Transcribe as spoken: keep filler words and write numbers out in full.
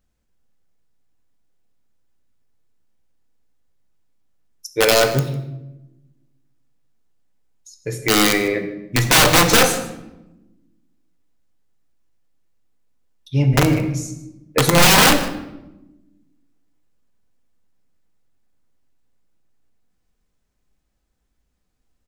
Espera, es que... ¿Dispara flechas? ¿Quién es? ¿Es un hombre?